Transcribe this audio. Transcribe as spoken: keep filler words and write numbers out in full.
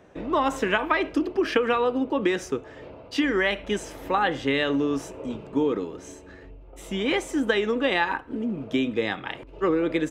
Nossa, já vai tudo pro chão já logo no começo. T-Rex, Flagelos e Goros. Se esses daí não ganhar, ninguém ganha mais. O problema é que eles